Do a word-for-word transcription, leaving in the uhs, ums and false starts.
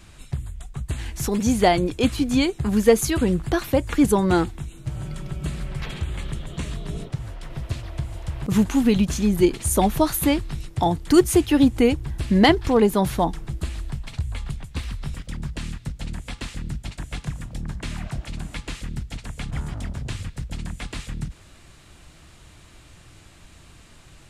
Son design étudié vous assure une parfaite prise en main. Vous pouvez l'utiliser sans forcer, en toute sécurité, même pour les enfants.